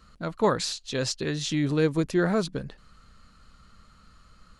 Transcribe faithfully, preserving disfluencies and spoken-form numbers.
Of course, just as you live with your husband.